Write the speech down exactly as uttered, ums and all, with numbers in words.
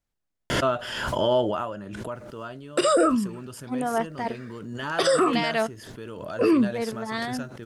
Oh, wow, en el cuarto año, el segundo semestre, no, no tengo nada de claro. clases, pero al final es más estresante